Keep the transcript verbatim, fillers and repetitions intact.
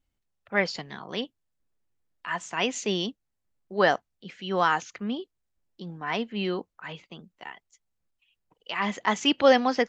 Personally, as I see, well, if you ask me, in my view, I think that. As, así podemos